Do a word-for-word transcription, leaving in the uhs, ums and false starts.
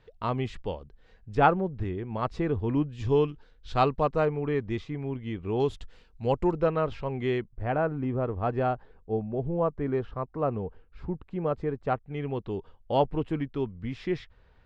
আমিষ পদ, যার মধ্যে মাছের হলুদ ঝোল, শালপাতায় মুড়ে দেশি মুরগির রোস্ট, মটরদানার সঙ্গে ভেড়ার লিভার ভাজা ও মহুয়া তেলে সাঁতলানো শুঁটকি মাছের চাটনির মতো অপ্রচলিত বিশেষ